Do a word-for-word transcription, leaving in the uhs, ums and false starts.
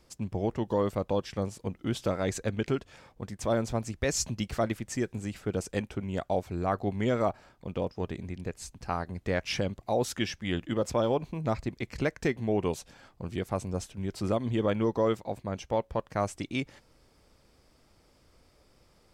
Bruttogolfer Deutschlands und Österreichs ermittelt und die zweiundzwanzig Besten, die qualifizierten sich für das Endturnier auf La Gomera und dort wurde in den letzten Tagen der Champ ausgespielt. Über zwei Runden nach dem Eclectic-Modus und wir fassen das Turnier zusammen hier bei nur Golf auf meinsportpodcast punkt de.